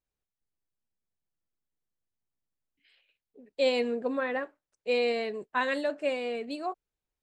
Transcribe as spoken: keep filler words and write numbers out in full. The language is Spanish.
En, ¿cómo era? En, hagan lo que digo